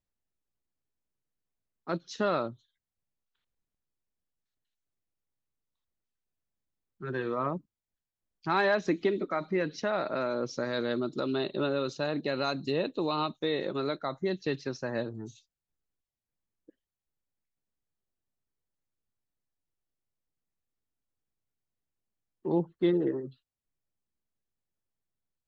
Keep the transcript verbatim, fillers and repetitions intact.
अच्छा। अरे वाह। हाँ यार, सिक्किम तो काफी अच्छा अ, शहर है। मतलब मैं मतलब शहर क्या, राज्य है, तो वहाँ पे मतलब काफी अच्छे अच्छे शहर हैं। ओके।